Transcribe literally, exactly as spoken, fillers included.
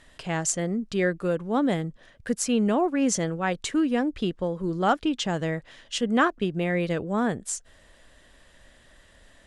Casson, dear good woman, could see no reason why two young people who loved each other should not be married at once.